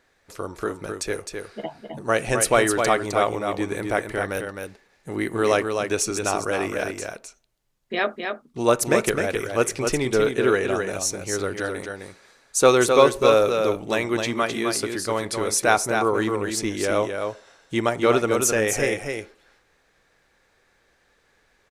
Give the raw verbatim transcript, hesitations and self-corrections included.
for improvement too. too. Yeah, yeah. Right. Hence right. why Hence you were why talking, you were talking about, about when we do the impact, do the impact pyramid, pyramid. And we were like, like, this is this not is ready, not ready yet. yet. Yep. Yep. Well, let's well, make, let's it, make ready. it ready. Let's continue, let's continue to, to iterate, iterate on this. And here's our journey. journey. So there's so both, there's both the, the language you might use. So if you're going to a staff member or even your C E O, you might go to them and say, hey, hey,